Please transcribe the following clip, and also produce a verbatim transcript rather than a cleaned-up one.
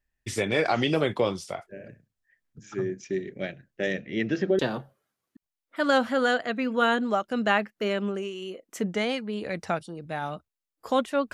Cenet, a mí no me consta. Sí, sí, bueno, está bien. Y entonces, ¿cuál? Chao. Hello, hello, everyone. Welcome back, family. Today we are talking about cultural